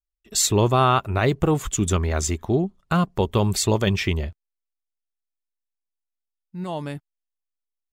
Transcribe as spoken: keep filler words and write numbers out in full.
Slová najprv v cudzom jazyku a potom v slovenčine. Nome.